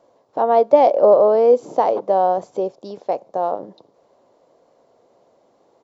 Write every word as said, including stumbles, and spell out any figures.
but my dad will always cite the safety factor